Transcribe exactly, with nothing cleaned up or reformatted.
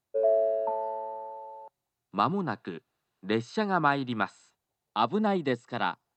まもなく列車が参ります。危ないですから